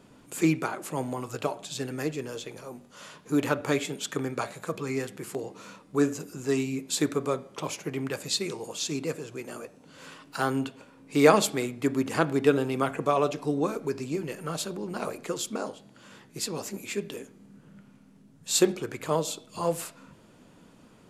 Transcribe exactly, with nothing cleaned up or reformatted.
feedback from one of the doctors in a major nursing home who'd had patients coming back a couple of years before with the superbug Clostridium difficile, or C. diff as we know it. And he asked me, did we, had we done any microbiological work with the unit? And I said, well, no, it kills smells. He said, well, I think you should do. Simply because of